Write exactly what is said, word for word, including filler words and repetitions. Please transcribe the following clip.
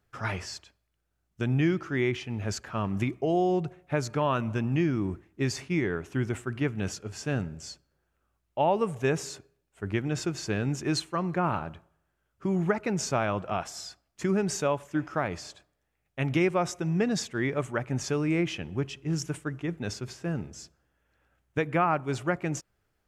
Christ. The new creation has come. The old has gone. The new is here through the forgiveness of sins. All of this forgiveness of sins is from God, who reconciled us to himself through Christ and gave us the ministry of reconciliation, which is the forgiveness of sins. That God was reconciled